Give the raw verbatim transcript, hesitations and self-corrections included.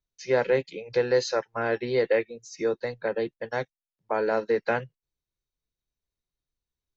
Frantziarrek ingeles armadari eragin zioten garaipenak baladetan.